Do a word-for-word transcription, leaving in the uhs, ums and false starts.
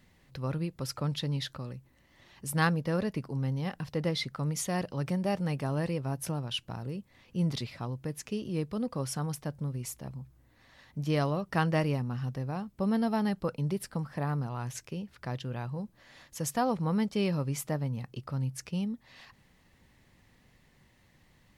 tvorby po skončení školy. Známy teoretik umenia a vtedajší komisár legendárnej galérie Václava Špály, Jindřich Chalupecký, jej ponúkol samostatnú výstavu. Dielo Kandaria Mahadeva, pomenované po indickom chráme lásky v Kadžurahu, sa stalo v momente jeho vystavenia ikonickým